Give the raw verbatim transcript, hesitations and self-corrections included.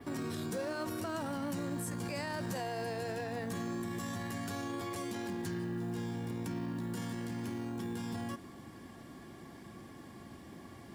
We'll fall together.